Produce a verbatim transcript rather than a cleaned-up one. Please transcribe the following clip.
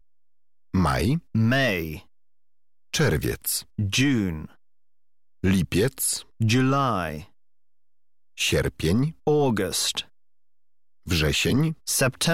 Maj. May. Czerwiec. June. Lipiec. July. Sierpień. August. Wrzesień. September.